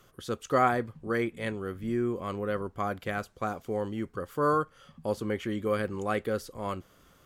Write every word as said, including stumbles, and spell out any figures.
Subscribe, rate, and review on whatever podcast platform you prefer. Also, make sure you go ahead and like us on